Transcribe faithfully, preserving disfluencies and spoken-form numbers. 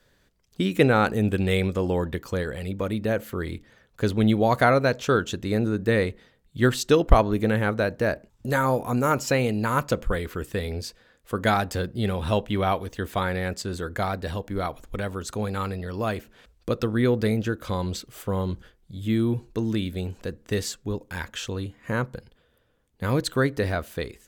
He cannot, in the name of the Lord, declare anybody debt-free, because when you walk out of that church at the end of the day, you're still probably going to have that debt. Now, I'm not saying not to pray for things, for God to, you know, help you out with your finances or God to help you out with whatever's going on in your life. But the real danger comes from you believing that this will actually happen. Now, it's great to have faith.